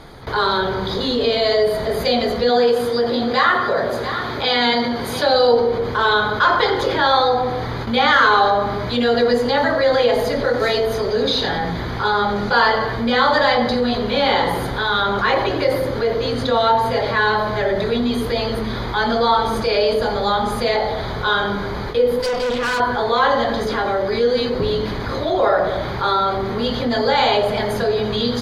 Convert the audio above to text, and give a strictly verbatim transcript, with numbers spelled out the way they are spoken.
Um, he is, the same as Billy, slipping backwards. And so um, up until now, you know, there was never really a super great solution. Um, but now that I'm doing this, um, I think this, with these dogs that have, that are doing these things on the long stays, on the long sit, um, it's that they have, a lot of them just have a really weak core, um, weak in the legs, and so you need